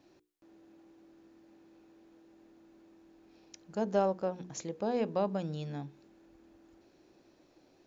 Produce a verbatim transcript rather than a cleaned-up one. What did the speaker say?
гадалка слепая баба нина